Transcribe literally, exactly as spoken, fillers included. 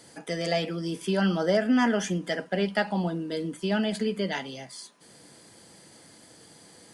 De la erudición moderna los interpreta como invenciones literarias.